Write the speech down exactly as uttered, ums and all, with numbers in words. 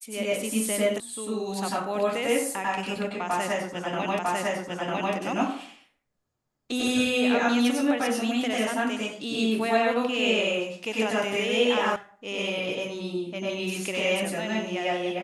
si existen sus aportes a qué es lo que pasa después de la muerte, pasa después de la muerte, ¿no? Y a mí eso me pareció muy interesante y fue algo que, que traté de eh, en, mi, en mis creencias, ¿no? En mi día a día.